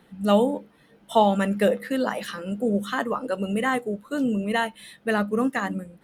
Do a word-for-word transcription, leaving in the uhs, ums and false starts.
แล้วพอมันเกิดขึ้นหลายครั้ง กูคาดหวังกับมึงไม่ได้ กูพึ่งมึงไม่ได้ เวลากูต้องการมึง